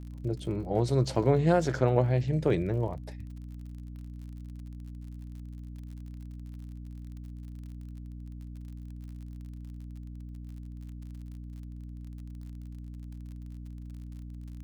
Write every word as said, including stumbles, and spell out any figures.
근데 좀 어느 정도 적응해야지 그런 걸 할 힘도 있는 것 같아.